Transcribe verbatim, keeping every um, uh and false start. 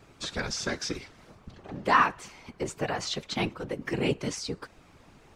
She's kind of sexy. That is Taras Shevchenko, the greatest you could.